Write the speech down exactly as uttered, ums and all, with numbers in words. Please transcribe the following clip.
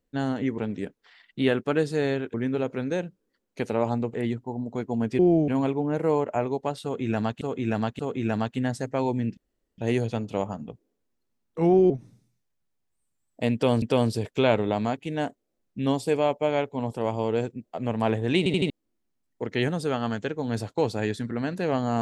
nada y aprendía. Y al parecer, volviéndolo a aprender, que trabajando ellos como que cometieron algún error, algo pasó y la máquina y la máquina y la máquina se apagó mientras ellos están trabajando. Uh, Entonces, entonces, claro, la máquina no se va a apagar con los trabajadores normales de línea, porque ellos no se van a meter con esas cosas, ellos simplemente van a